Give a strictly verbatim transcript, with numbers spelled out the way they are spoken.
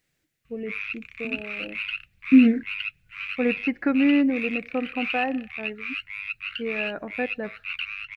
pour les petites, euh, mmh. pour les petites communes ou les médecins de campagne, par exemple. Et euh, en fait, la